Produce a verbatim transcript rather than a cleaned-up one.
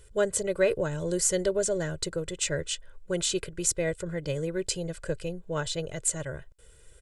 Once in a great while, Lucinda was allowed to go to church when she could be spared from her daily routine of cooking, washing, et cetera.